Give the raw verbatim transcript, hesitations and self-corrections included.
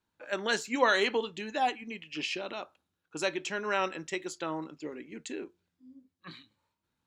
unless you are able to do that, you need to just shut up. Because I could turn around and take a stone and throw it at you too.